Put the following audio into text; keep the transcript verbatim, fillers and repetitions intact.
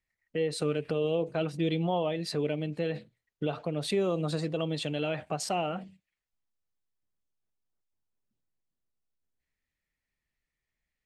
eh, sobre todo Call of Duty Mobile, seguramente lo has conocido, no sé si te lo mencioné la vez pasada.